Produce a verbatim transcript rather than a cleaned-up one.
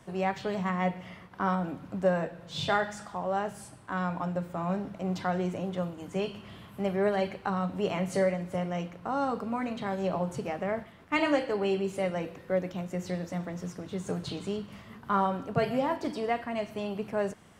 We actually had um, the Sharks call us um, on the phone in Charlie's Angel Music. And then we were like, um, we answered and said like, oh, good morning, Charlie, all together. Kind of like the way we said like, we're the Kang Sisters of San Francisco, which is so cheesy. Um, but you have to do that kind of thing because